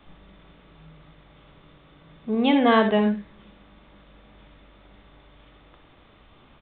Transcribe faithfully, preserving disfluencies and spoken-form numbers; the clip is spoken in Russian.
не надо